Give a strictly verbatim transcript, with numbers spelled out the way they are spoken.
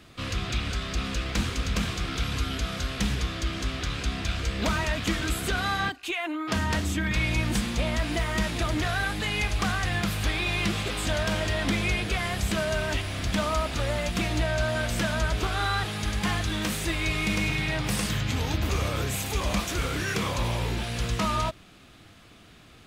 Why are you stuck in my dreams? And I've got nothing but a fiend. It's turning me cancer. You're breaking us apart at the seams. Your best fucking love.